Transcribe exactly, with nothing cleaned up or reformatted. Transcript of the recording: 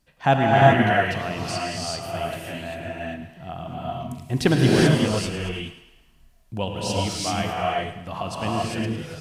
Had we married Maritimes, I think, and then, um, and Timothy was really well received by the husband.